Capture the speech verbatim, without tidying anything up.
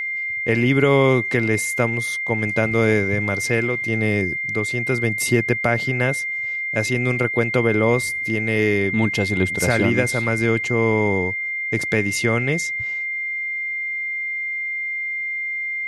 El libro que les estamos comentando de, de Marcelo tiene doscientas veintisiete páginas. Haciendo un recuento veloz, tiene muchas ilustraciones, salidas a más de ocho expediciones.